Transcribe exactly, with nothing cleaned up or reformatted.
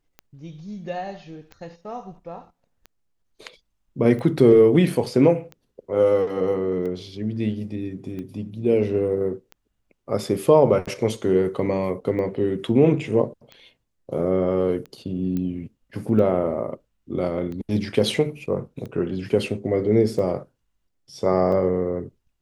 des guidages très forts ou pas? Bah écoute, euh, oui, forcément. Euh, j'ai eu des, des, des, des guidages euh, assez forts, bah, je pense que comme un, comme un peu tout le monde, tu vois, euh, qui, du coup, la, la, l'éducation, tu vois. Donc, euh, l'éducation qu'on m'a donnée, ça, ça, euh,